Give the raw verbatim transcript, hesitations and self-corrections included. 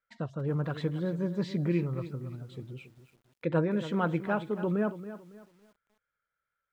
Αυτά τα δύο μεταξύ τους δεν, δεν, δεν συγκρίνονται αυτά τα δύο μεταξύ τους. Και τα δύο είναι σημαντικά στον τομέα